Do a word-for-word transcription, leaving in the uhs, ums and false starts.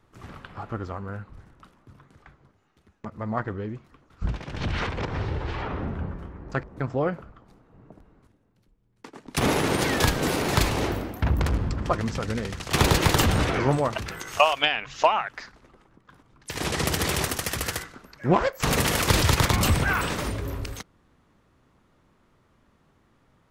I took his armor. My, my marker, baby. Second floor. Fuck, I missed that grenade. There's one more. Oh man, fuck. What?